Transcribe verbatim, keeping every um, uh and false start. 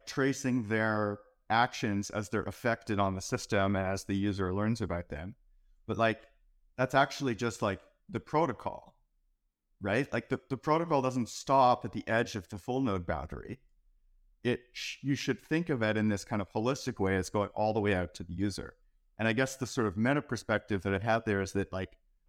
tracing their actions as they're affected on the system and as the user learns about them. But like, that's actually just like the protocol, right? Like the, the protocol doesn't stop at the edge of the full node boundary. It, you should think of it in this kind of holistic way as going all the way out to the user. And I guess the sort of meta perspective that I have there is that like,